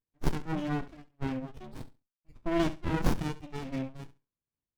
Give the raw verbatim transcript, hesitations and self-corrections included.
languages, the creators of the language